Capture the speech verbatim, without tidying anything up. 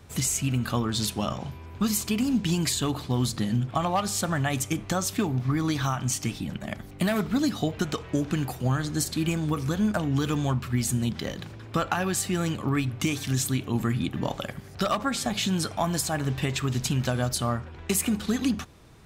the seating colors as well. With the stadium being so closed in, on a lot of summer nights, it does feel really hot and sticky in there. And I would really hope that the open corners of the stadium would let in a little more breeze than they did. But I was feeling ridiculously overheated while there. The upper sections on the side of the pitch where the team dugouts are is completely